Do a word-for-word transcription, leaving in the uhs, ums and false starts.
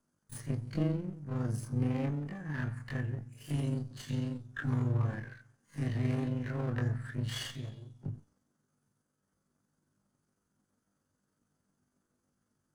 city was named after A G Glover, a railroad official.